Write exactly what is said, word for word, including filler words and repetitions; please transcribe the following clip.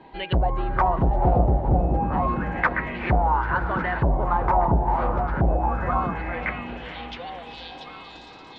Nigga like these bros. I saw that with my bro.